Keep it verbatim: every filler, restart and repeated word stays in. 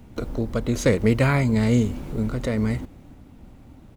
แต่กูปฏิเสธไม่ได้ไงมึงเข้าใจไหม